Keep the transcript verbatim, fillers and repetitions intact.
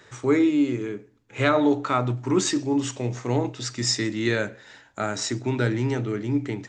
foi realocado para os segundos confrontos, que seria a segunda linha do Olímpia,